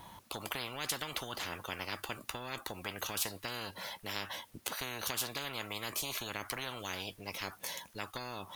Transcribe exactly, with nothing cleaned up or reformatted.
ผมเกรงว่าจะต้องโทรถามก่อนนะครับเพราะเพราะว่าผมเป็น call center นะฮะคือ call center เนี่ยมีหน้าที่คือรับเรื่องไว้นะครับแล้วก็